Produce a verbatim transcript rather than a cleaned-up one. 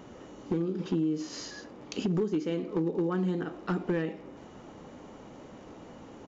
Then he's he both his hand, one hand up, upright.